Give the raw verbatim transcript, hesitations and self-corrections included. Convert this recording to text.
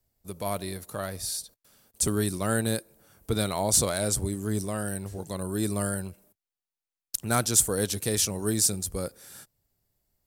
the body of Christ to relearn it. But then also as we relearn, we're going to relearn not just for educational reasons, but